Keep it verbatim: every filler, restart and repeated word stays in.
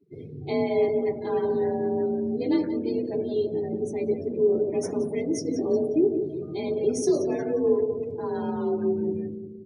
And uh, yeah, lah, today kami uh, decided to do a press conference with all of you. And esok baru um,